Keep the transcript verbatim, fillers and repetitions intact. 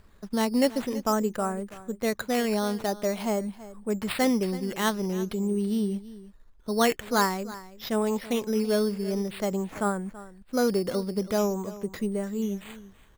Magnificent bodyguards, with their clarions at their heads, were descending the Avenue de Neuilly. The white flag, showing faintly rosy in the setting sun, floated over the dome of the Tuileries.